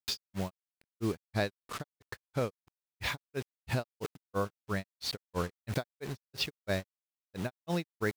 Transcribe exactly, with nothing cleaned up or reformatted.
someone who had cracked code how to tell your brand story. In fact, in such a way that not only breaks